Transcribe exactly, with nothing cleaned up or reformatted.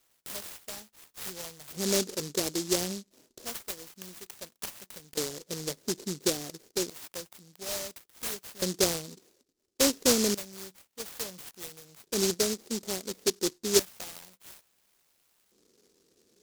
Hester, Yuval Muhammad and Gabby Young, plus there was music from African Boy and Rafiki Jazz. There was spoken word, theatre and dance. Also on the menu were film screenings and events in partnership with B F I.